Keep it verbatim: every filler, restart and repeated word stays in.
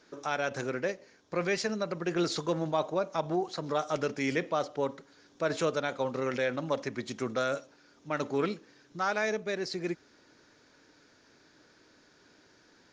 ആരാധകരുടെ പ്രവേശന നടപടികൾ സുഗമമാക്കുവാൻ അബു സംറ അതിർത്തിയിലെ പാസ്പോർട്ട് പരിശോധനാ കൗണ്ടറുകളുടെ എണ്ണം വർദ്ധിപ്പിച്ചിട്ടുണ്ട്. മണിക്കൂറിൽ നാലായിരം പേരെ സ്വീകരിക്കും.